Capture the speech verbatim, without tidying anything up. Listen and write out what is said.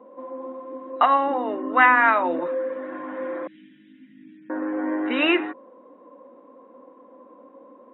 Oh, wow. These